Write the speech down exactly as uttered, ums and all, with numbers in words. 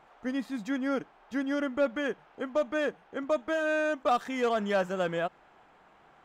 فينيسيوس جونيور جونيور امبابي امبابي امبابي اخيرا يا زلمه.